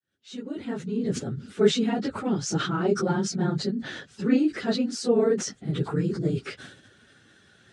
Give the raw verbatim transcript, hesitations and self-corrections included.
She would have need of them, for she had to cross a high glass mountain, three cutting swords, and a great lake.